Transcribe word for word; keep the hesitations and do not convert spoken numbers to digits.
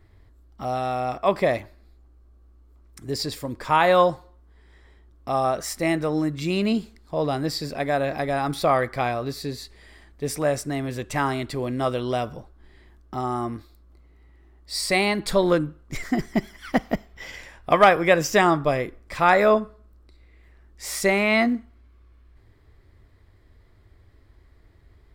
Uh, okay. This is from Kyle uh, Standalingini. Hold on. This is, I gotta, I gotta, I'm sorry, Kyle. This is, this last name is Italian to another level. Um, Santola. All right, we got a sound bite. Kyle San